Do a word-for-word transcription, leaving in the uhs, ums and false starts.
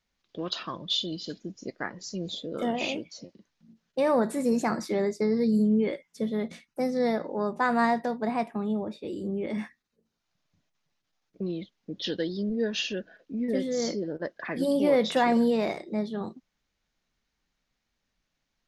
多尝试一些自己感兴趣的事情。因为我自己想学的其实是音乐，就是但是我爸妈都不太同意我学音乐。你你指的音乐是乐器类、就是、还是音乐专业那种？